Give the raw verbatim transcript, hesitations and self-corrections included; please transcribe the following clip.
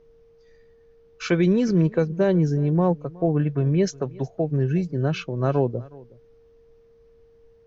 Шовинизм никогда не занимал какого-либо места в духовной жизни нашего народа.